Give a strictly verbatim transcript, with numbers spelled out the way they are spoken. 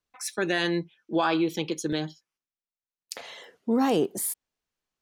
for then why you think it's a myth? Right.